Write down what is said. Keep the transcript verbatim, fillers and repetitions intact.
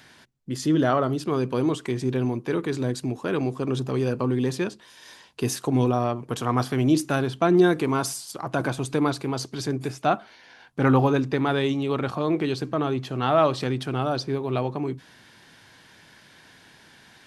visible ahora mismo de Podemos, que es Irene Montero, que es la exmujer o mujer, no sé todavía, de Pablo Iglesias, que es como la persona más feminista en España, que más ataca esos temas, que más presente está. Pero luego del tema de Íñigo Errejón, que yo sepa, no ha dicho nada, o si ha dicho nada, ha sido con la boca muy...